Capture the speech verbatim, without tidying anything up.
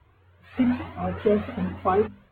Six archers and five